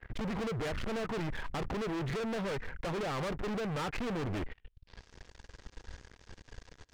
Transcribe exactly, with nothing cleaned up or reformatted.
যদি কোনো ব্যবসা না করি আর কোনো রোজগার না হয় তাহলে আমার পরিবার না খেয়ে মরবে।